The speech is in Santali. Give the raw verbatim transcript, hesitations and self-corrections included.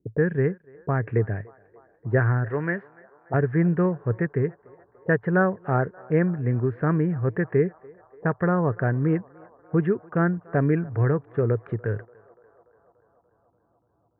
ᱪᱤᱛᱟᱹᱨ ᱨᱮ ᱯᱟᱴ ᱞᱮᱫᱟᱭ, ᱡᱟᱦᱟᱸ ᱨᱚᱢᱮᱥ ᱚᱨᱵᱤᱱᱫᱚ ᱦᱚᱛᱮᱛᱮ ᱪᱟᱪᱞᱟᱣ ᱟᱨ ᱮᱢ ᱞᱤᱸᱜᱩᱥᱟᱢᱤ ᱦᱚᱛᱮᱛᱮ ᱥᱟᱯᱲᱟᱣ ᱟᱠᱟᱱ ᱢᱤᱫ ᱦᱩᱡᱩᱜ ᱠᱟᱱ ᱛᱟᱢᱤᱞ ᱵᱷᱚᱲᱚᱠ ᱪᱚᱞᱚᱛ ᱪᱤᱛᱟᱹᱨ ᱾